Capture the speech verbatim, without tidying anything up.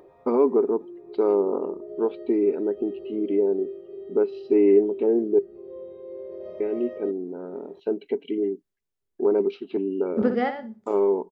اه جربت، آه، رحت أماكن كتير يعني. بس المكان اللي يعني كان آه، سانت كاترين. وأنا بشوف ال بجد؟ اه